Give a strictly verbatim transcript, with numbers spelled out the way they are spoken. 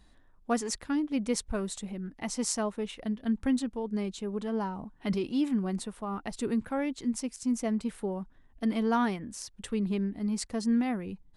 was as kindly disposed to him as his selfish and unprincipled nature would allow, and he even went so far as to encourage in sixteen seventy-four an alliance between him and his cousin Mary,